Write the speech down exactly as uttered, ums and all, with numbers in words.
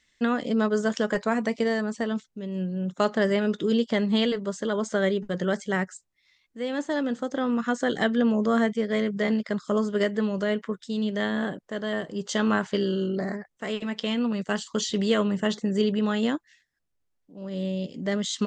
إن هو إيه، ما بالضبط لو كانت واحدة كده مثلًا ف من فترة زي ما بتقولي، كان هي اللي تبُص لها بصّة غريبة، دلوقتي العكس. زي مثلًا من فترة أمّا حصل قبل موضوع هادية غالب ده، إن كان خلاص بجد موضوع البوركيني ده ابتدى يتشمّع في ال في أي مكان وما ينفعش تخشي بيه أو ما ينفعش تنزلي بيه مَيّة، وده مش